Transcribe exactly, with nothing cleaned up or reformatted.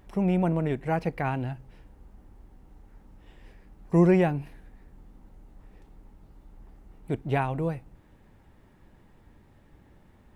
พรุ่งนี้มันวันหยุดราชการนะรู้หรือยังหยุดยาวด้วย